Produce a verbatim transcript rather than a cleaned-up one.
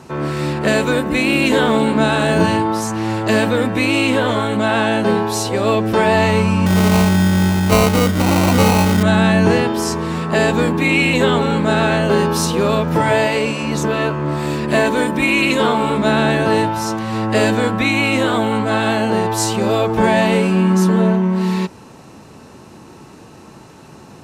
Ever be on my lips, ever be on my lips, your praise. Ever be on my lips, ever be on my lips, your praise will ever be on my lips, ever be on my lips, your praise will